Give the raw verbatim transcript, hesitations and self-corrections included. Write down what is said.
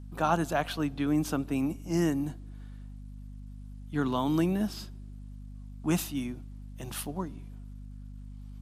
God is actually doing something in your loneliness with you and for you.